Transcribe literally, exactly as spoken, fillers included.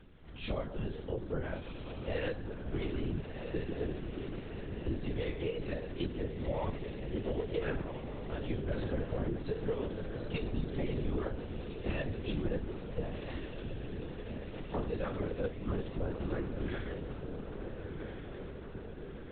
shortness of breath, and breathing difficulties that it can form pneumonia, acute respiratory syndrome, kidney failure, and even death. On the number thirty-one,